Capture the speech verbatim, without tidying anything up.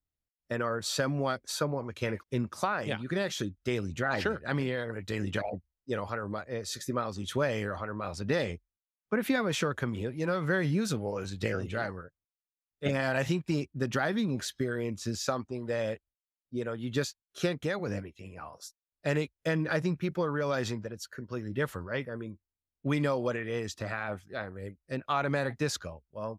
and are somewhat, somewhat mechanically inclined, yeah. you can actually daily drive sure. it. I mean, you're going to daily drive, you know, one hundred, sixty miles each way or one hundred miles a day. But if you have a short commute, you know, very usable as a daily driver. And I think the, the driving experience is something that, you know, you just can't get with anything else. And it, and I think people are realizing that it's completely different, right? I mean, we know what it is to have I mean, an automatic disco. Well,